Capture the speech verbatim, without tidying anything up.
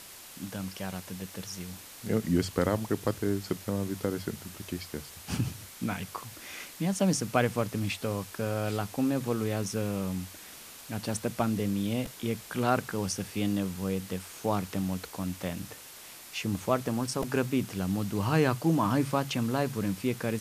dăm chiar atât de târziu. Eu, eu speram că poate săptămâna viitoare se întâmplă chestia asta. N-ai cum. Mie asta mi se pare foarte mișto, că la cum evoluează această pandemie, e clar că o să fie nevoie de foarte mult content. Și foarte mult s-au grăbit la modul, hai acum, hai facem live-uri în fiecare